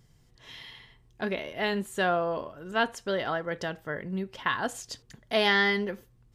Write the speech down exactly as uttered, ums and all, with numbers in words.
Okay, and so that's really all I wrote down for new cast. And